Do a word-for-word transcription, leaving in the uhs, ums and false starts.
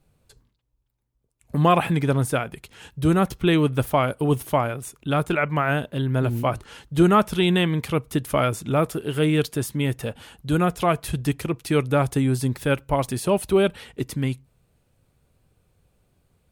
وما راح نقدر نساعدك. do not play with the file with files لا تلعب مع الملفات. do not rename encrypted files لا تغير تسميتها. do not try to decrypt your data using third party software it may